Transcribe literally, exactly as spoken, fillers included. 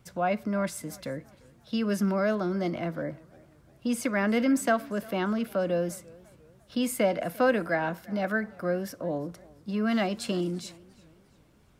his wife nor sister. He was more alone than ever. He surrounded himself with family photos. He said, "A photograph never grows old. You and I change."